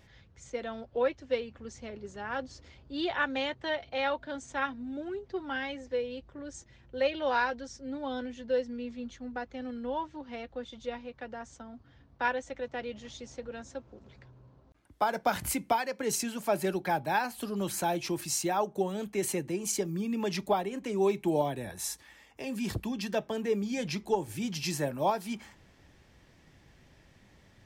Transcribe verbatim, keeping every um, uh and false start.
que serão oito veículos realizados, e a meta é alcançar muito mais veículos leiloados no ano de dois mil e vinte e um, batendo novo recorde de arrecadação para a Secretaria de Justiça e Segurança Pública. Para participar é preciso fazer o cadastro no site oficial com antecedência mínima de quarenta e oito horas. Em virtude da pandemia de covid dezenove,